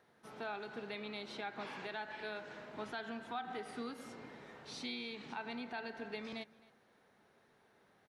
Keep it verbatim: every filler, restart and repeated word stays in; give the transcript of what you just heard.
Stă alături de mine și a considerat că o să ajung foarte sus și a venit alături de mine.